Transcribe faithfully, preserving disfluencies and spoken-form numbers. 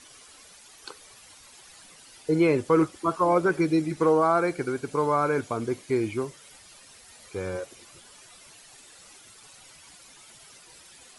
E niente, poi l'ultima cosa che devi provare, che dovete provare, è il pan de queijo, che è